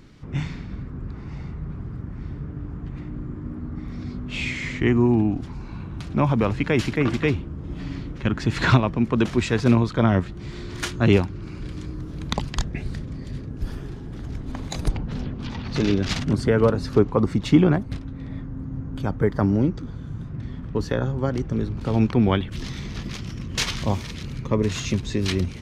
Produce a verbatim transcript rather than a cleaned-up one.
Chegou. Não, Rabela, fica aí, fica aí, fica aí. Quero que você fique lá pra poder puxar e você não roscar na árvore. Aí, ó. Se liga. Não sei agora se foi por causa do fitilho, né? Que aperta muito. Ou se era a vareta mesmo, tava muito mole. Ó, cabrestinho pra vocês verem.